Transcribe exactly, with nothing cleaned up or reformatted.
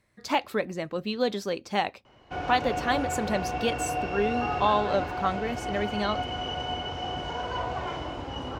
Tech, for example, if you legislate tech, by the time it sometimes gets through all of Congress and everything else,